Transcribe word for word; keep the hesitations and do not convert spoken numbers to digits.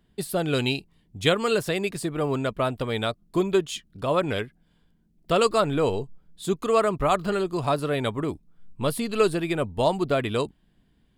పాకిస్తాన్లోని జర్మన్ల సైనిక శిబిరం ఉన్న ప్రాంతమైన కుందుజ్ గవర్నర్ తలోకాన్లో శుక్రవారం ప్రార్థనలకు హాజరైనప్పుడు మసీదులో జరిగిన బాంబు దాడిలో